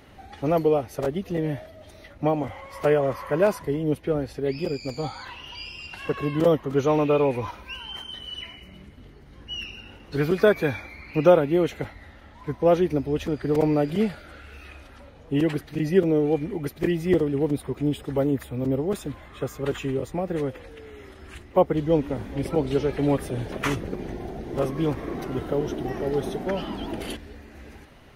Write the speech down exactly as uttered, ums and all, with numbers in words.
Она была с родителями. Мама стояла с коляской и не успела среагировать на то, как ребенок побежал на дорогу. В результате удара девочка предположительно получила перелом ноги. Ее госпитализировали, госпитализировали в Обнинскую клиническую больницу номер восемь. Сейчас врачи ее осматривают. Папа ребенка не смог сдержать эмоции и разбил легковушки боковое стекло.